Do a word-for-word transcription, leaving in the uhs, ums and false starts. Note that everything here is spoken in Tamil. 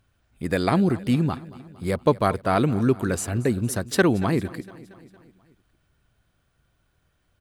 இதெல்லாம் ஒரு டீமா? எப்ப பார்த்தாலும் உள்ளுக்குள்ள சண்டையும் சச்சரவுமா இருக்கு.